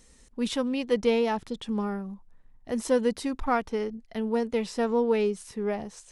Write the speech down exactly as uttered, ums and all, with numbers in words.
We shall meet the day after tomorrow. And so the two parted, and went their several ways to rest.